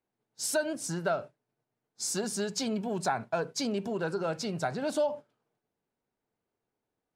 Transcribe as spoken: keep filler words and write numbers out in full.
升值的实质进一步展呃进一步的这个进展，就是说